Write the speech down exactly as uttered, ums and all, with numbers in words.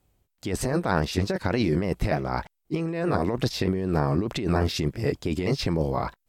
계산당 신자 가리 유메 테라 잉레나 로트 체미나 루프티 난심페 개겐 치모와